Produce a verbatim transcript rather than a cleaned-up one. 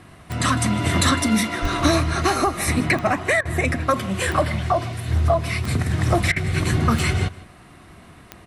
Talk to me. Talk to me. Oh, oh thank God. Thank God. Okay, okay, okay, okay, okay, okay.